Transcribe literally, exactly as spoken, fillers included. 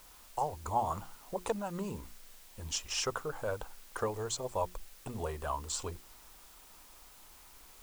All gone? What can that mean? And she shook her head, curled herself up, and lay down to sleep.